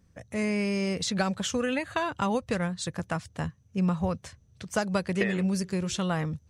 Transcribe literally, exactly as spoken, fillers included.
שגם קשור אליך, האופרה שכתבת, אמהות, תוצג באקדמיה למוזיקה ירושלים.